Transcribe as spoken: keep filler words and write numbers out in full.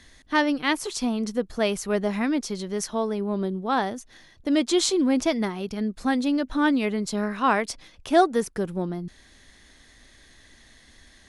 Having ascertained the place where the hermitage of this holy woman was, the magician went at night, and plunging a poniard into her heart, killed this good woman.